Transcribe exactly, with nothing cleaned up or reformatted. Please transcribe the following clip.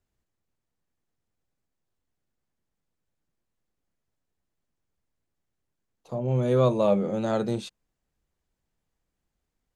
Tamam eyvallah abi. Önerdiğin şey.